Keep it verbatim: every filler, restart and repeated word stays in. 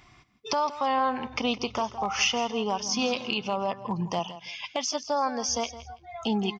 Todos fueron críticas por Jerry Garcia y Robert Hunter, excepto donde se indique.